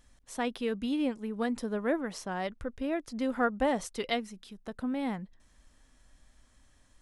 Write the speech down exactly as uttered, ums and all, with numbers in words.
Psyche obediently went to the riverside, prepared to do her best to execute the command.